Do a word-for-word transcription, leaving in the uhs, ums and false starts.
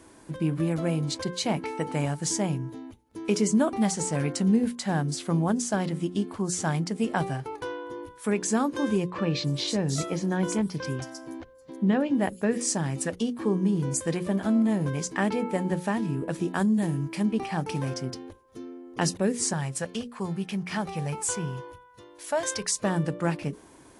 be rearranged to check that they are the same. It is not necessary to move terms from one side of the equal sign to the other. For example, the equation shown is an identity. Knowing that both sides are equal means that if an unknown is added, then the value of the unknown can be calculated. As both sides are equal, we can calculate C. First, expand the bracket.